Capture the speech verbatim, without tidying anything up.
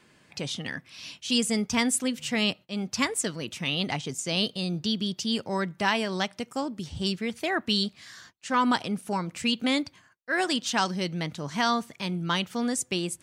practitioner. She is intensely, tra- intensively trained, I should say, in D B T or dialectical behavior therapy, trauma-informed treatment, early childhood mental health, and mindfulness-based